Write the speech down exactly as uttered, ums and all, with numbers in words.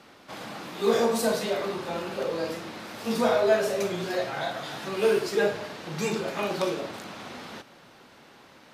يوحوا بسبب شيء عضو كان من الأوقات كنت واحد أوقات سألني حملات الشراء بدون حمل كاملة